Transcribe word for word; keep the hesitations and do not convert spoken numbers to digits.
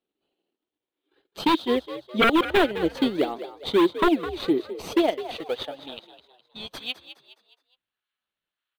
其实犹太人的信仰是重视现实的生命，以及